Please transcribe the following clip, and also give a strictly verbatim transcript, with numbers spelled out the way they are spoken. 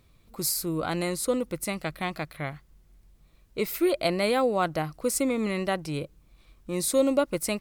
kusu ananso no peten kakran kakra. Efiri ene ya wada kosi memenda de, nsuo no ba peten